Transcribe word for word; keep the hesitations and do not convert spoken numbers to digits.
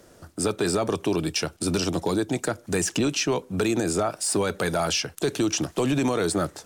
Zato je izabrao Turudića za državnog odvjetnika da isključivo brine za svoje pajdaše. To je ključno. To ljudi moraju znati.